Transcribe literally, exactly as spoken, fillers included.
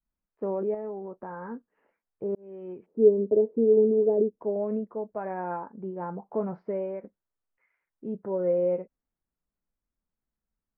historia de Bogotá. Eh, siempre ha sido un lugar icónico para, digamos, conocer y poder